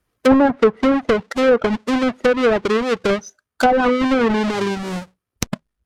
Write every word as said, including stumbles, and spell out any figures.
Una sección se escribe con una serie de atributos, cada uno en una línea.